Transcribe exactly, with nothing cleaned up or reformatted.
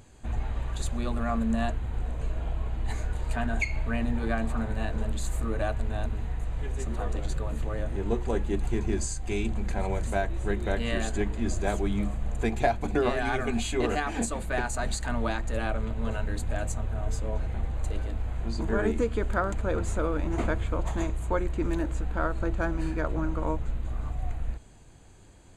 just wheeled around the net, kind of ran into a guy in front of the net, and then just threw it at the net. And sometimes they just go in for you. It looked like it hit his skate and kind of went back right back yeah. to your stick. Is that what you think happened, or yeah, are you even sure? It happened so fast, I just kind of whacked it at him and went under his pad somehow, so I'll take it. It was a very Why do you think your power play was so ineffectual tonight? forty-two minutes of power play time and you got one goal.